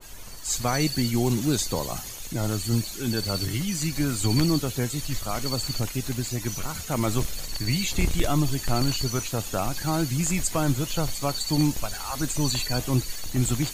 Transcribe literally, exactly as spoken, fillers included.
Zwei Billionen U S-Dollar. Ja, das sind in der Tat riesige Summen und da stellt sich die Frage, was die Pakete bisher gebracht haben. Also wie steht die amerikanische Wirtschaft da, Karl? Wie sieht es beim Wirtschaftswachstum, bei der Arbeitslosigkeit und dem so wichtigen